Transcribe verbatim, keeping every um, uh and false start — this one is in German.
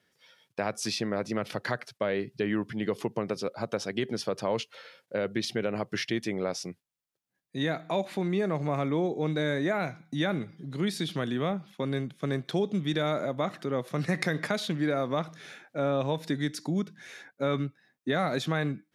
da hat sich hat jemand verkackt bei der European League of Football und das, hat das Ergebnis vertauscht, äh, bis ich mir dann habe bestätigen lassen. Ja, auch von mir nochmal Hallo und äh, ja, Jan, grüß dich mal lieber, von den, von den Toten wieder erwacht oder von der Concussion wieder erwacht, äh, hoffe dir geht's gut. Ähm, ja, ich meine,